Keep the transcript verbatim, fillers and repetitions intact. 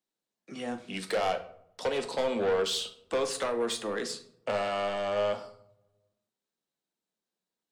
Yeah. You've got plenty of Clone Wars. Both Star Wars stories. Uh,